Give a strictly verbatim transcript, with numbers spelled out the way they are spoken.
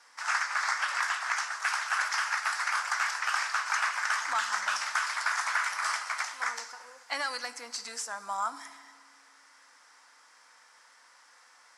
And I would like to introduce our mom.